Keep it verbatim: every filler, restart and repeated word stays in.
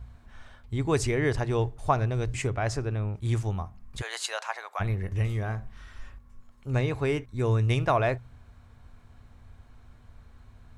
一过节日他就换的那个雪白色的那种衣服嘛，就是起到他是个管理人人员。每一回有领导来